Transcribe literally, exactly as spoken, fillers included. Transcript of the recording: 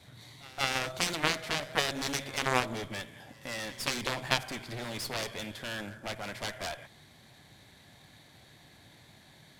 Uh, can the right trackpad mimic analog movement, and so you don't have to continually swipe and turn like on a trackpad?